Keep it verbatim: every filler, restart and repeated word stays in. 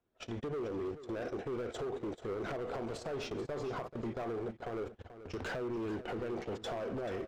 actually doing on the internet and who they're talking to and have a conversation. It doesn't have to be done in a kind of draconian parental type way.